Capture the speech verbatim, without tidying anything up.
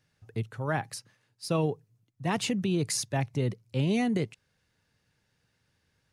it corrects. So that should be expected, and it